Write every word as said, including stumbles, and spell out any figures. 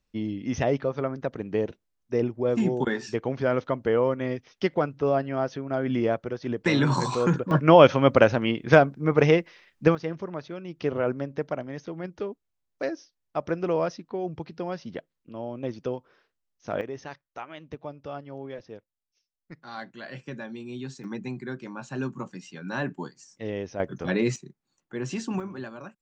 y, y se ha dedicado solamente a aprender del Sí, juego, pues, de cómo funcionan los campeones, que cuánto daño hace una habilidad, pero si le te ponen lo un objeto a otro. juro. No, eso me parece a mí, o sea, me parece demasiada información y que realmente para mí en este momento, pues, aprendo lo básico un poquito más y ya. No necesito saber exactamente cuánto daño voy a hacer. Ah, claro, es que también ellos se meten, creo que más a lo profesional, pues, me Exacto. parece. Pero sí es un buen, la verdad